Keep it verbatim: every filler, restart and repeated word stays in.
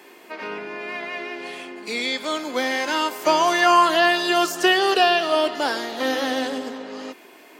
Even when I fall your hand, you're still there, hold my hand.